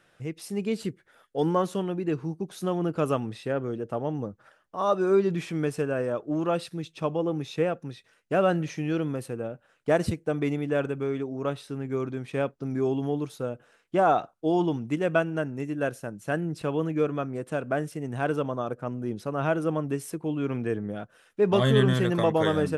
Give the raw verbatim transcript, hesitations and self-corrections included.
Hepsini geçip ondan sonra bir de hukuk sınavını kazanmış ya böyle, tamam mı? Abi öyle düşün mesela ya. Uğraşmış, çabalamış, şey yapmış. Ya ben düşünüyorum mesela. Gerçekten benim ileride böyle uğraştığını gördüğüm, şey yaptığım bir oğlum olursa, ya oğlum dile benden ne dilersen. Senin çabanı görmem yeter. Ben senin her zaman arkandayım. Sana her zaman destek oluyorum derim ya. Ve Aynen bakıyorum öyle senin kanka babana ya. mesela.